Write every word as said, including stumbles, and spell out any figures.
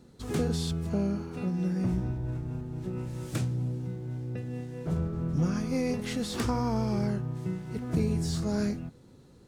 Whisper her name. My anxious heart, it beats like